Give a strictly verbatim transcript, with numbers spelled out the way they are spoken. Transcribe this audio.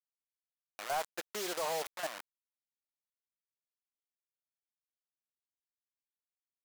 That's the key to the whole thing.